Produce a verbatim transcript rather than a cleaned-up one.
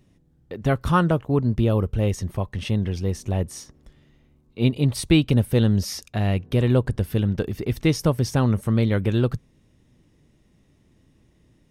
their conduct wouldn't be out of place in fucking Schindler's List, lads. In in speaking of films, uh, get a look at the film. If if this stuff is sounding familiar, get a look at